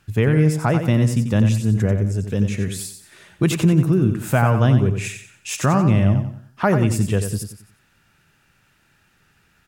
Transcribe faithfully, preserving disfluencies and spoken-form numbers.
various high fantasy Dungeons and Dragons adventures, which can include foul language, strong ale, highly suggestive